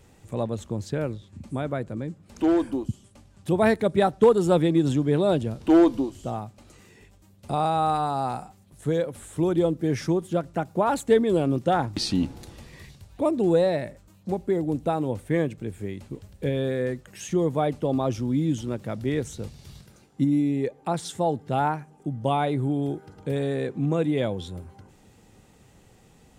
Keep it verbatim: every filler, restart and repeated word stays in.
Falar Vasconcelos, mas vai também? Todos. O senhor vai recampear todas as avenidas de Uberlândia? Todos. Tá. A Floriano Peixoto já está quase terminando, não tá? Sim. Quando é, uma pergunta não ofende, prefeito, é que o senhor vai tomar juízo na cabeça e asfaltar o bairro é, Marielza?